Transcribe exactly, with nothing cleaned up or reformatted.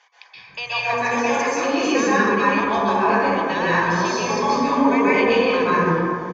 En ocasiones se utiliza una nota para determinar si una emoción ocurre en el mar.